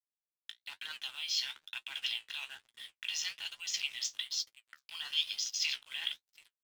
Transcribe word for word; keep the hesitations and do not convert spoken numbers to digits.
La planta baixa, a part de l'entrada, presenta dues finestres, una d'elles circular.